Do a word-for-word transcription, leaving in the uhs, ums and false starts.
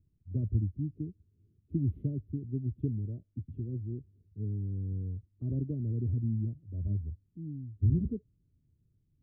bwa politike cy'ubushake bwo gukemura ikibazo abarwana bari hariya babaza